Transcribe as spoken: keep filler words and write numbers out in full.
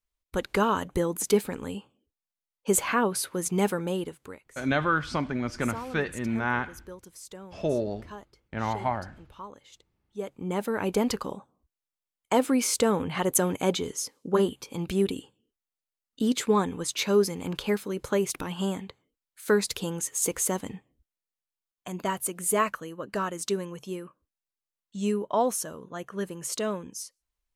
But God builds differently. His house was never made of bricks. Uh, never something that's going to fit in that was built of stones, hole cut, in our heart. And polished, yet never identical. Every stone had its own edges, weight, and beauty. Each one was chosen and carefully placed by hand. First Kings six seven. And that's exactly what God is doing with you. You also, like living stones,